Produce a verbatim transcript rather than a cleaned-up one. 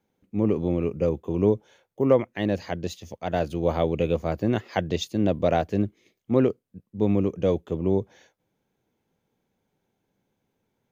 ሙሉእ ብሙሉእ ደው ክብሉ ኩሎም ዓይነት ሓደሽቲ ፍቃዳት ዝወሃቡ ደገፋትን ሓደሽትን ነበራትን ሙሉእ ብሙሉእ ደው ክብሉ